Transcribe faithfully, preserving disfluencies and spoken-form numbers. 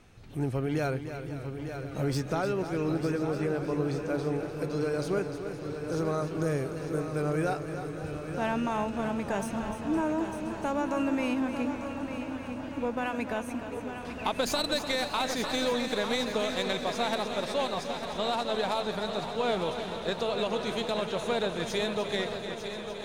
Ni familiares, a visitarlo, porque lo único que no tienen por visitar son estos días de suerte, de, de, de Navidad. Para Mao, para mi casa. Nada, estaba donde mi hija aquí. Voy para mi casa. A pesar de que ha existido un incremento en el pasaje de las personas, no dejan de viajar a diferentes pueblos. Esto lo justifican los choferes diciendo que